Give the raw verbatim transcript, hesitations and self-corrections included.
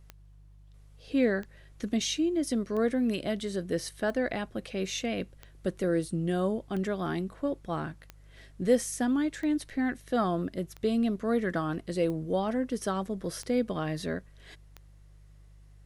Here, the machine is embroidering the edges of this feather applique shape, but there is no underlying quilt block. This semi-transparent film it's being embroidered on is a water-dissolvable stabilizer,